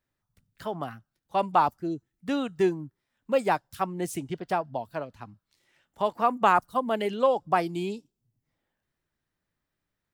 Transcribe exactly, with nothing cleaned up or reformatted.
เข้ามาความบาปคือดื้อดึงไม่อยากทำในสิ่งที่พระเจ้าบอกให้เราทำพอความบาปเข้ามาในโลกใบนี้